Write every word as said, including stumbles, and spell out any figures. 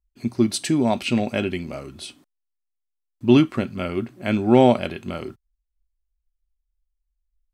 includes two optional editing modes: Blueprint mode and Raw Edit mode.